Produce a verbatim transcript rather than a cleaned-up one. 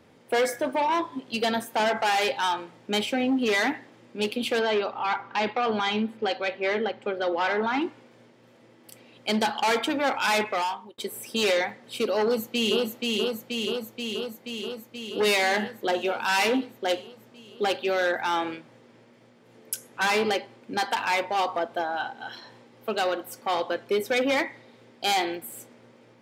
First of all, you're gonna start by um, measuring here, making sure that your eyebrow lines like right here, like towards the waterline. And the arch of your eyebrow, which is here, should always be, always be, always be, always be, always be, always be, where like your eye, like like your um eye, like not the eyeball, but the uh, I forgot what it's called, but this right here ends.